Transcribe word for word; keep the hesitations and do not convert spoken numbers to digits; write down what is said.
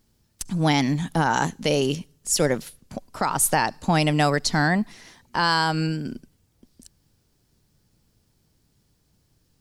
when uh, they sort of p- cross that point of no return. Um,